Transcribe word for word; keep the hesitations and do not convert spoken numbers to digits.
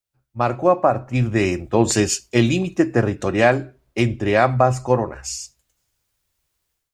Marcó a partir de entonces el límite territorial entre ambas coronas.